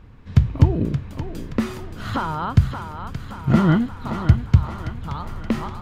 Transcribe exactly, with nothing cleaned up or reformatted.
Oh. Ha ha ha. All right. All right.